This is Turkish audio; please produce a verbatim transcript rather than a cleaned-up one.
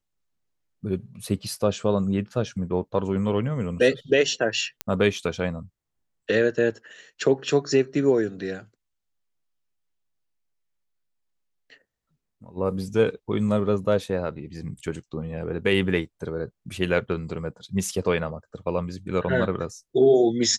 Böyle sekiz taş falan, yedi taş mıydı? O tarz oyunlar oynuyor muydunuz Be siz? beş taş. Ha, beş taş aynen. Evet, evet. Çok çok zevkli bir oyundu ya. Vallahi bizde oyunlar biraz daha şey abi, bizim çocukluğun ya, böyle Beyblade'dir, böyle bir şeyler döndürmedir, misket oynamaktır falan, bizimkiler Ha. onlar biraz. O mis